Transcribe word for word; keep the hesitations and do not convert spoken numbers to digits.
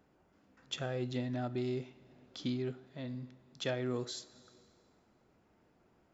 Chigenabe Kheer and Gyros